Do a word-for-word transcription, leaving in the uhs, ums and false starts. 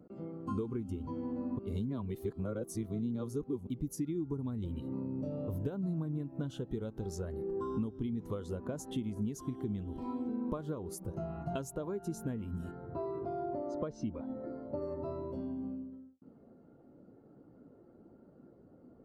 Добрый день. Я имям эффект нарации в заплыв и пиццерию Бармалини. В данный момент наш оператор занят, но примет ваш заказ через несколько минут. Пожалуйста, оставайтесь на линии. Спасибо.